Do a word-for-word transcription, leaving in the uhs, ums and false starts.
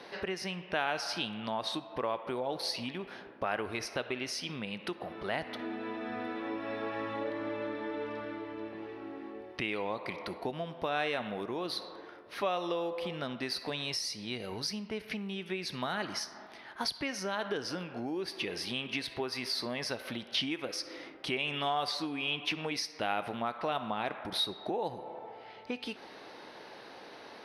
apresentasse em nosso próprio auxílio para o restabelecimento completo. Teócrito, como um pai amoroso, falou que não desconhecia os indefiníveis males, as pesadas angústias e indisposições aflitivas que em nosso íntimo estavam a clamar por socorro, e que